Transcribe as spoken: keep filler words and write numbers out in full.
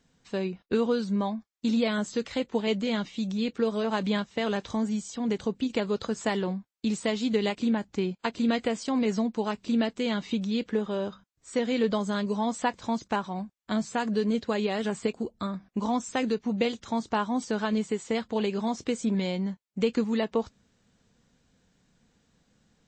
feuilles. Heureusement, il y a un secret pour aider un figuier pleureur à bien faire la transition des tropiques à votre salon, il s'agit de l'acclimater. Acclimatation maison. Pour acclimater un figuier pleureur, serrez-le dans un grand sac transparent, un sac de nettoyage à sec ou un grand sac de poubelle transparent sera nécessaire pour les grands spécimens, dès que vous l'apportez.